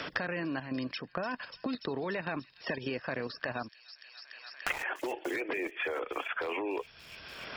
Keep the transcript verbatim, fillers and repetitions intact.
карэннага мінчука, культуроляга Сергея Харэўскага. Ну, ведаеце, скажу